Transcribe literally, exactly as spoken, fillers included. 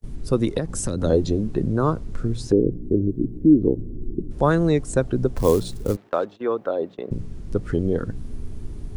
So the exiled Daijin did not persist in his refusal, but finally accepted the post of Dajio Daijin, the premier.